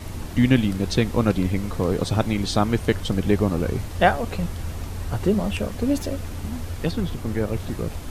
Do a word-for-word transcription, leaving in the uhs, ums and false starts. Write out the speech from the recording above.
dynelignende ting under din hængekøje, og så har den egentlig samme effekt som et lægunderlag. Ja, okay. Og det er meget sjovt. Det vidste jeg ikke. Jeg synes, det fungerer rigtig godt.